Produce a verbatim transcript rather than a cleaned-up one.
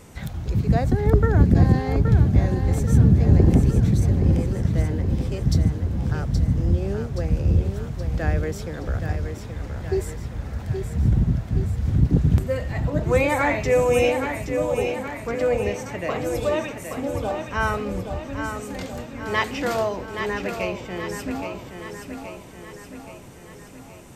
If you guys are in Boracay and this is something that you'd be interested in, then hit up New Wave Divers here in Boracay. Peace. Peace. We are doing, doing, we're doing this today. Um, um, natural navigation. navigation.